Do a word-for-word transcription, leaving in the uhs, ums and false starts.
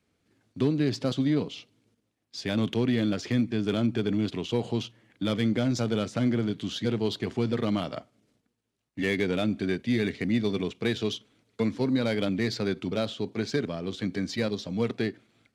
¿Dónde está su Dios? Sea notoria en las gentes delante de nuestros ojos la venganza de la sangre de tus siervos que fue derramada. Llegue delante de ti el gemido de los presos, conforme a la grandeza de tu brazo preserva a los sentenciados a muerte,